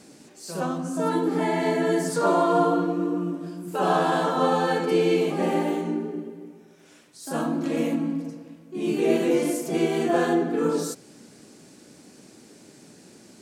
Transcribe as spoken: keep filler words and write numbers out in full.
Songs on heaven's home, farer de hen, som glemt i bevidstheden blus.